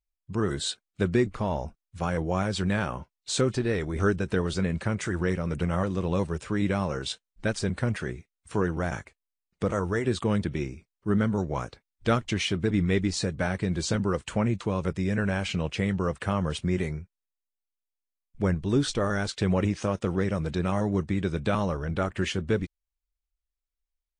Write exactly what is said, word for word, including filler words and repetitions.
Bruce, the big call, via Wiser Now. So today we heard that there was an in-country rate on the dinar a little over three dollars, that's in-country, for Iraq. But our rate is going to be, remember what Doctor Shabibi maybe said back in December of twenty twelve at the International Chamber of Commerce meeting? When Blue Star asked him what he thought the rate on the dinar would be to the dollar, and Doctor Shabibi